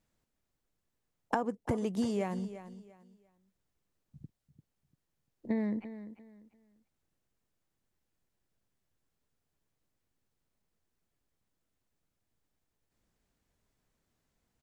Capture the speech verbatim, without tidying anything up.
او بتتلجيه يعني. امم